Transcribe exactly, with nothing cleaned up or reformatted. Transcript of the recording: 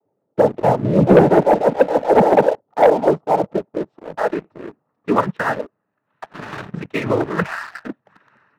You want to try it? The game over.